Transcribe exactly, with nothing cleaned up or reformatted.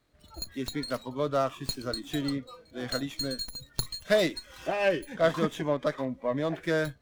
Jest piękna pogoda, wszyscy zaliczyli, dojechaliśmy. Hej! Hej! Każdy otrzymał taką pamiątkę.